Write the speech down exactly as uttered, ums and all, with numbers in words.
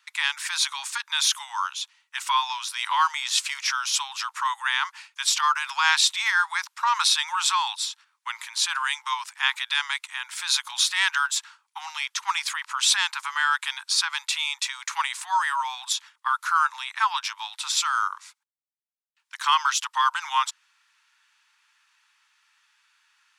and physical fitness scores. It follows the Army's Future Soldier program that started last year with promising results. When considering both academic and physical standards, only twenty-three percent of American seventeen to twenty-four-year-olds are currently eligible to serve. The Commerce Department wants